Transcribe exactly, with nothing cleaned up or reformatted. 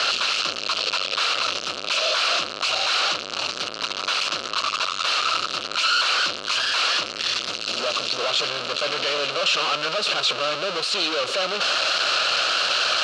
Washington Defender Daily Devotional. I'm your host, Pastor Brian Noble, C E O of Family.